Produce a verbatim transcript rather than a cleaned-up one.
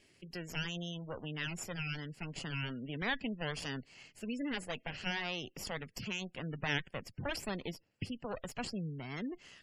designing what we now sit on and function on, the American version. So the reason it has like the high sort of tank in the back that's porcelain is people, especially men,